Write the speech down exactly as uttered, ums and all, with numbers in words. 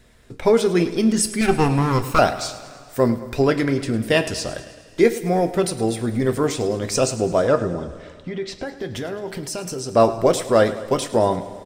Supposedly indisputable moral facts, from polygamy to infanticide. If moral principles were universal and accessible by everyone, you'd expect a general consensus about what's right, what's wrong,